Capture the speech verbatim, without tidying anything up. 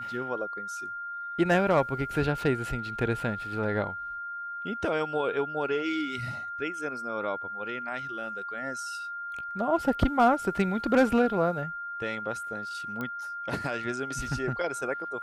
Um dia eu vou lá conhecer. E na Europa, o que, que você já fez, assim, de interessante, de legal? Então, eu, mo- eu morei três anos na Europa. Morei na Irlanda, conhece? Nossa, que massa! Tem muito brasileiro lá, né? Tem bastante, muito. Às vezes eu me sentia, cara, será que eu tô